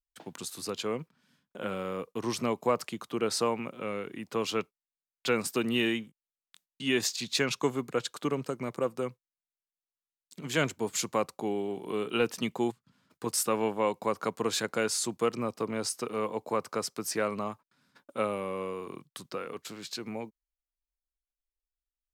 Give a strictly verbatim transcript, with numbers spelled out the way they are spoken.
po prostu zaciąłem. E, różne okładki, które są e, i to, że często nie jest ci ciężko wybrać, którą tak naprawdę wziąć, bo w przypadku letników podstawowa okładka prosiaka jest super, natomiast e, okładka specjalna e, tutaj oczywiście mogę